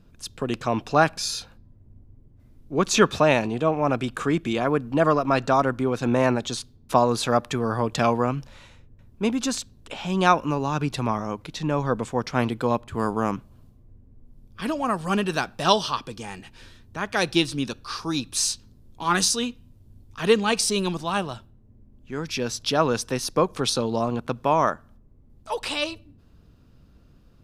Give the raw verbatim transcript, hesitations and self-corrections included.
It's pretty complex. What's your plan? You don't want to be creepy. I would never let my daughter be with a man that just follows her up to her hotel room. Maybe just hang out in the lobby tomorrow. Get to know her before trying to go up to her room. I don't want to run into that bellhop again. That guy gives me the creeps. Honestly, I didn't like seeing him with Lila. You're just jealous they spoke for so long at the bar. Okay,